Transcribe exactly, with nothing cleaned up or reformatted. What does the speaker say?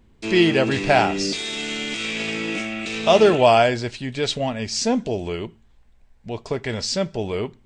speed every pass. Otherwise, if you just want a simple loop, we'll click in a simple loop.